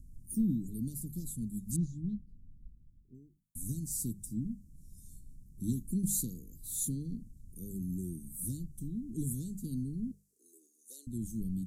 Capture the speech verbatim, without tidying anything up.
court. Les massacres sont du dix-huit au vingt-sept août. Les concerts sont euh, le vingt août, le vingt et un août, le vingt-deux août à midi.